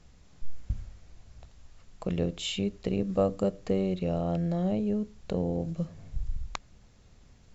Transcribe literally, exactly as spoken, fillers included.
включи три богатыря на ютуб